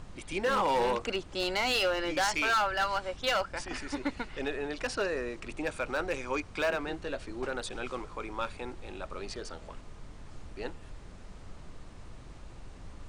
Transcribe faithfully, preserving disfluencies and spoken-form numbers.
¿Cristina o...? Cristina y bueno, y ya sí. Después hablamos de Gioja. Sí, sí, sí. En el, en el caso de Cristina Fernández es hoy claramente la figura nacional con mejor imagen en la provincia de San Juan. ¿Bien?